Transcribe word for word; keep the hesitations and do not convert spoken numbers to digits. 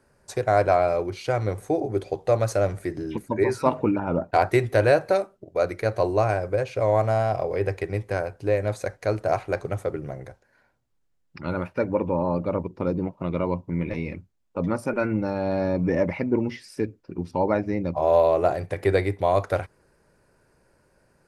تصير على وشها من فوق، وبتحطها مثلا في الفريزر وتفصصها كلها بقى. ساعتين ثلاثة، وبعد كده طلعها يا باشا، وانا اوعدك ان انت هتلاقي نفسك كلت احلى كنافة بالمانجا. انا محتاج برضه اجرب الطريقه دي، ممكن اجربها في يوم من الايام. طب مثلا آه، ب- بحب رموش الست وصوابع زينب. اه لا، انت كده جيت مع اكتر.